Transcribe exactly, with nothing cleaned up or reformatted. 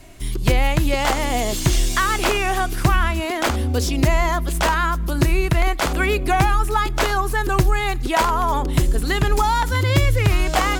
Yeah, yeah. I'd hear her crying, but she never stopped believing. Three girls like bills and the rent, y'all. Cause living wasn't easy back